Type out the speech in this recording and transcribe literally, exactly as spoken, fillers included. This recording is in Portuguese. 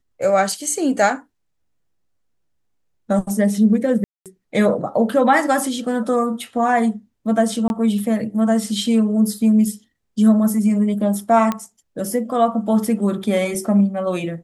Eu acho que sim, tá? Nossa, já assisti muitas vezes. Eu, o que eu mais gosto de assistir quando eu tô, tipo, ai, vontade de assistir uma coisa diferente, vontade de assistir um dos filmes de romancezinho do Nicholas Sparks, eu sempre coloco um Porto Seguro, que é esse com a menina loira.